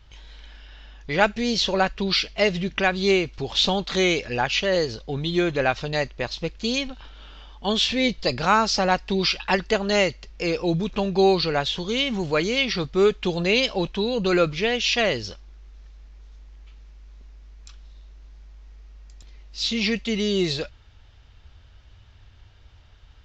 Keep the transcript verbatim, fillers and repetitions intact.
J'appuie sur la touche F du clavier pour centrer la chaise au milieu de la fenêtre perspective. Ensuite, grâce à la touche Alternate et au bouton gauche de la souris, vous voyez, je peux tourner autour de l'objet chaise. Si j'utilise